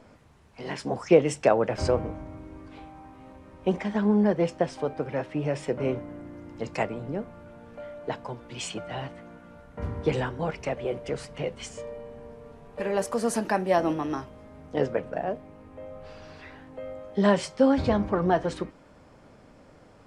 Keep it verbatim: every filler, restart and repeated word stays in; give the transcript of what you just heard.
en las mujeres que ahora son. En cada una de estas fotografías se ve el cariño, la complicidad y el amor que había entre ustedes. Pero las cosas han cambiado, mamá. ¿Es verdad? Las dos ya han formado su